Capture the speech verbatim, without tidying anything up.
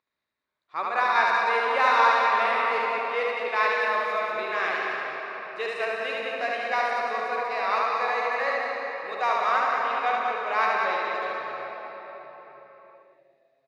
हमरा ऑस्ट्रेलिया आ इंग्लैंड के क्रिकेट खिलाड़ी सबसँ घृणा अछि जे संदिग्ध तरीका सँ दोसर के आउट करैत छथि मुदा मात्र विकेट पर प्राण दैत छथि।